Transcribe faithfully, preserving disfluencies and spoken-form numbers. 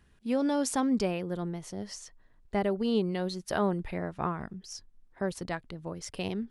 You'll know some day, little missus, that a wean knows its own pair of arms, her seductive voice came.